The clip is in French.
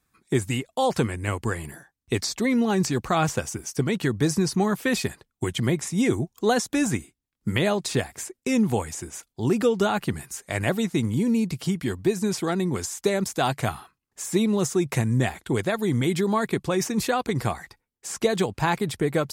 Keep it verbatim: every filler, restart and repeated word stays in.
is the ultimate no-brainer. It streamlines your processes to make your business more efficient, which makes you less busy. Mail checks, invoices, legal documents, and everything you need to keep your business running with Stamps dot com. Seamlessly connect with every major marketplace and shopping cart. Schedule package pickups